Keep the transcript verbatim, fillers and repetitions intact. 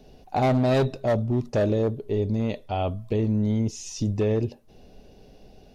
Ahmed Abou Taleb est né à Beni Sidel.